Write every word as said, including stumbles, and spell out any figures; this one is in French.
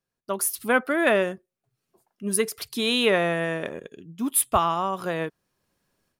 Donc, si tu pouvais un peu euh, nous expliquer euh, d'où tu pars, euh,